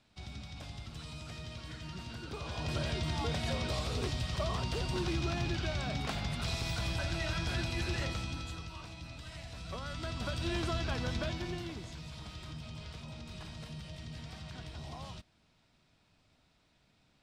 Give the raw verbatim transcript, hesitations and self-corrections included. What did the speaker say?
Oh man, it's so gnarly! Oh, I can't believe you landed that! I mean, I'm gonna do this! Alright, remember, bend your knees on your back, man, bend your knees!